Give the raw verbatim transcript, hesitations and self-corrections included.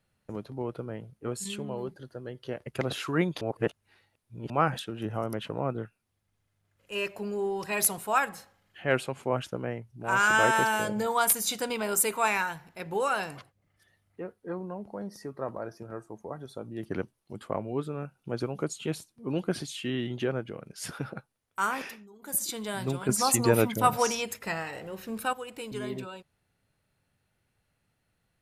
É muito boa também. Eu assisti hum. uma outra também, que é aquela Shrink, Marshall, de How I Met Your Mother. É com o Harrison Ford? Harrison Ford também. Nossa, ah, não assisti também, mas eu sei qual é. É boa? Eu, eu não conhecia o trabalho assim do Harrison Ford, eu sabia que ele é muito famoso, né? Mas eu nunca assisti, eu nunca assisti Indiana Jones. Ai, tu nunca assistiu Indiana Jones? Nunca assisti Nossa, Indiana meu filme Jones. favorito, cara. Meu filme favorito é Indiana e... Jones.